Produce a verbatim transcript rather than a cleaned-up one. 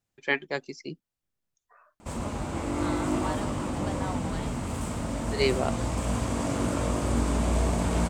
Friend का किसी? हाँ हमारा ग्रुप बना हुआ है। अरे वाह।